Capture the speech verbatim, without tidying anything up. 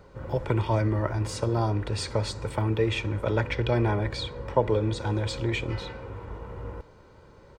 Oppenheimer and Salam discussed the foundation of electrodynamics, problems and their solutions.